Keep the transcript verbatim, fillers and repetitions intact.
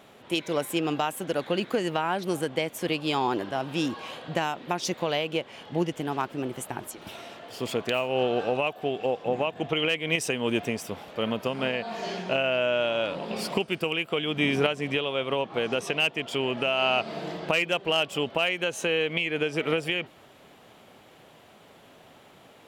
Titula Sim ambasadora, koliko je važno za decu regiona da vi, da vaše kolege budete na ovakvim manifestacijama? Slušajte, ja ovakvu, ovakvu privilegiju nisam imao u djetinjstvu. Prema tome, e, skupiti ovoliko ljudi iz raznih dijelova Evrope, da se natječu, da, pa i da plaču, pa i da se mire, da razvijaju